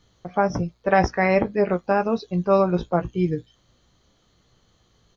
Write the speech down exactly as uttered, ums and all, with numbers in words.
Fase, tras caer derrotados en todos los partidos.